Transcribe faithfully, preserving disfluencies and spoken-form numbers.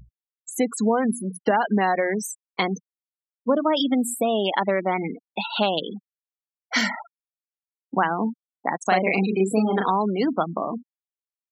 Six one since that matters. And what do I even say other than hey? Well, that's why they're introducing an all-new Bumble.